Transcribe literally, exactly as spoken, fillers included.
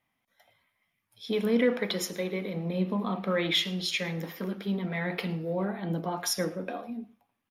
He later participated in naval operations during the Philippine-American War and the Boxer Rebellion.